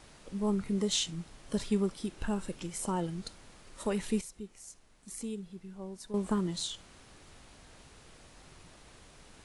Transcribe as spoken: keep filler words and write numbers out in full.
one condition, that he will keep perfectly silent, for if he speaks, the scene he beholds will vanish.